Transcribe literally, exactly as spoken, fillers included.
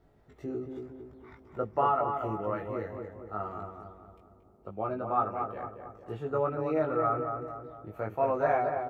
to the bottom cable right here. Um, the one in the bottom right there. This is the one in the aileron. If I follow that,